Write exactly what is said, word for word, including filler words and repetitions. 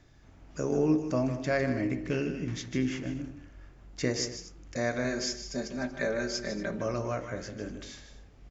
The old Thong Chai Medical Institution, Chess Terrace, Chestnut Terrace and the Boulevard Residence.